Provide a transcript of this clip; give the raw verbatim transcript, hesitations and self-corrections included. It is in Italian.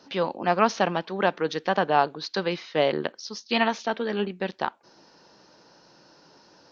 Una grossa armatura progettata da Gustave Eiffel sostiene la Statua della Libertà.